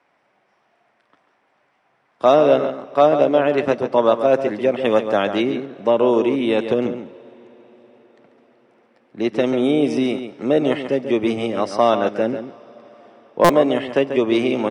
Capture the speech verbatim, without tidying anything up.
قال قال معرفة طبقات الجرح والتعديل ضرورية لتمييز من يحتج به أصالة ومن يحتج به